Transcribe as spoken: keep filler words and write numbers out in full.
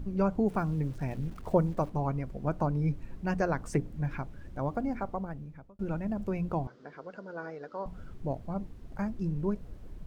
ยอดผู้ฟัง หนึ่งแสน คนต่อตอนเนี่ยผมว่าตอนนี้น่าจะหลักสิบนะครับแต่ว่าก็เนี่ยครับประมาณนี้ครับก็คือเราแนะนำตัวเองก่อนนะครับว่าทำอะไรแล้วก็บอกว่าอ้างอิงด้วย